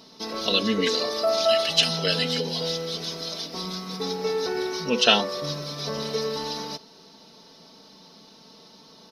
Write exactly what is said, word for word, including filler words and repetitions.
好的秘密啊，还没讲回来给我。陆昌。